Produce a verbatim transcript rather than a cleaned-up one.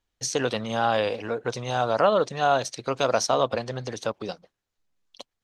Este lo tenía, eh, lo, lo tenía agarrado, lo tenía, este, creo que abrazado, aparentemente lo estaba cuidando.